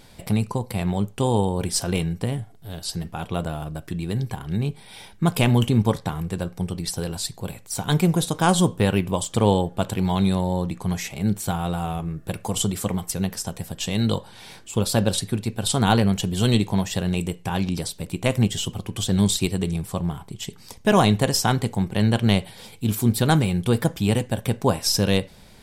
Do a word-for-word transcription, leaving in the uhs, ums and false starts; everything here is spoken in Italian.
tecnico che è molto risalente, eh, se ne parla da, da più di vent'anni, ma che è molto importante dal punto di vista della sicurezza. Anche in questo caso per il vostro patrimonio di conoscenza, il percorso di formazione che state facendo sulla cyber security personale, non c'è bisogno di conoscere nei dettagli gli aspetti tecnici, soprattutto se non siete degli informatici, però è interessante comprenderne il funzionamento e capire perché può essere